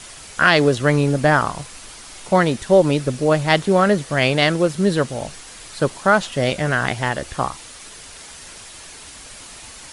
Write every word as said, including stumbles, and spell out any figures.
I was ringing the bell. Corny told me the boy had you on his brain and was miserable, so Crossjay and I had a talk.